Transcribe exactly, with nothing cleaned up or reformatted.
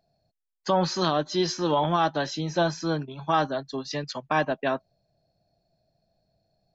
重视和祭祀文化的兴盛是宁化人祖先崇拜的标志。